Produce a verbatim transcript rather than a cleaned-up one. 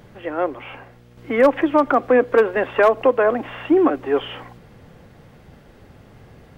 de anos. E eu fiz uma campanha presidencial, toda ela em cima disso.